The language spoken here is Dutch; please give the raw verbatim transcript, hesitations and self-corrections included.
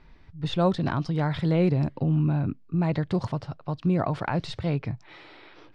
besloten een aantal jaar geleden om uh, mij daar toch wat, wat meer over uit te spreken.